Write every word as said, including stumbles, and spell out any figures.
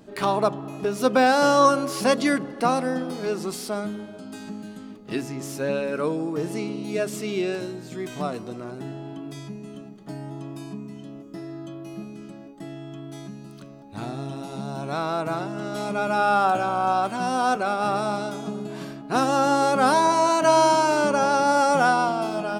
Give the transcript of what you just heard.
Called up Isabel and said, your daughter is a son. Izzy said, oh, Izzy, yes he is, replied the nun. Da da da da da da da da da da da da.